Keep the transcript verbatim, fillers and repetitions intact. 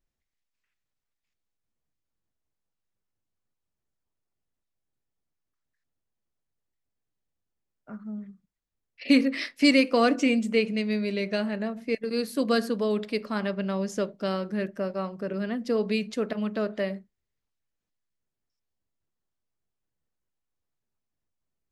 हाँ, फिर फिर एक और चेंज देखने में मिलेगा, है ना। फिर सुबह सुबह उठ के खाना बनाओ, सबका घर का काम करो, है ना, जो भी छोटा मोटा होता है।